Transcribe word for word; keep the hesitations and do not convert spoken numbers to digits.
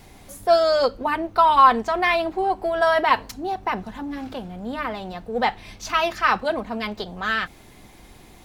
สึกวันก่อนเจ้านายยังพูดกับกูเลยแบบเนี่ยแปมเขาทำงานเก่งนะเนี่ยอะไรเงี้ยกูแบบใช่ค่ะเพื่อนหนูทำงานเก่งมาก